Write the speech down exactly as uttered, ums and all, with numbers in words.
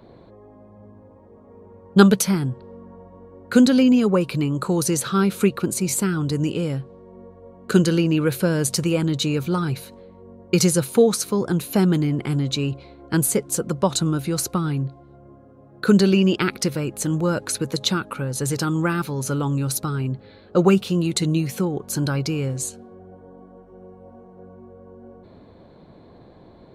Number ten. Kundalini awakening causes high-frequency sound in the ear. Kundalini refers to the energy of life. It is a forceful and feminine energy and sits at the bottom of your spine. Kundalini activates and works with the chakras as it unravels along your spine, awaking you to new thoughts and ideas.